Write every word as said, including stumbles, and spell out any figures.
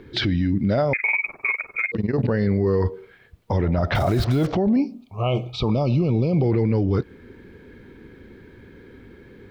to you. Now, in your brain, well, are the narcotics good for me? Right. So now you in limbo, don't know what